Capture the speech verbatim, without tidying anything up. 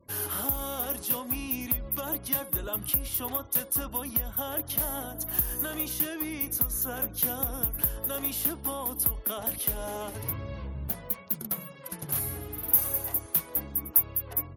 هر جا میری برگرد دلم کی شما تته با یه حرکت، نمیشه بی تو سر کرد، نمیشه با تو قهر کرد.